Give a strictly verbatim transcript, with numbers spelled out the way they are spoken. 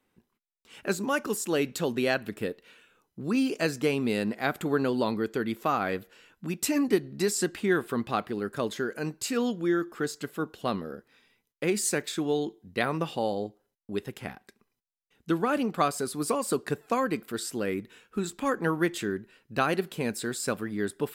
As Michael Slade told The Advocate, we as gay men, after we're no longer thirty-five, we tend to disappear from popular culture until we're Christopher Plummer, asexual, down the hall, with a cat. The writing process was also cathartic for Slade, whose partner, Richard, died of cancer several years before.